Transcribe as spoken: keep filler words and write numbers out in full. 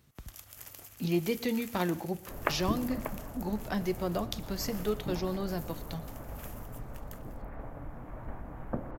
Il est détenu par le groupe Jang, groupe indépendant qui possède d'autres journaux importants.